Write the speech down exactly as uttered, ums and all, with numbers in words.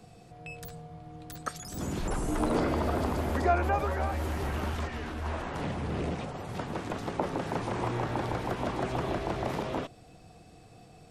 We got another guy!